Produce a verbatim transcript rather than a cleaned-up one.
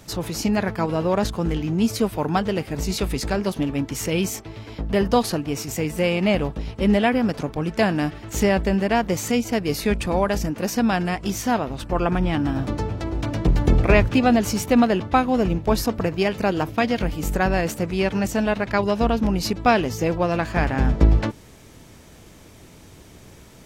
Las oficinas recaudadoras con el inicio formal del ejercicio fiscal dos mil veintiséis. Del dos al dieciséis de enero, en el área metropolitana, se atenderá de seis a dieciocho horas entre semana y sábados por la mañana. Reactivan el sistema del pago del impuesto predial tras la falla registrada este viernes en las recaudadoras municipales de Guadalajara.